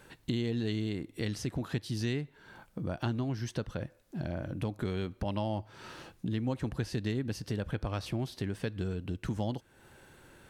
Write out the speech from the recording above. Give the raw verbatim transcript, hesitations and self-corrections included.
et elle, est, elle s'est concrétisée bah, un an juste après. Euh, donc euh, pendant les mois qui ont précédé, bah, c'était la préparation, c'était le fait de, de tout vendre.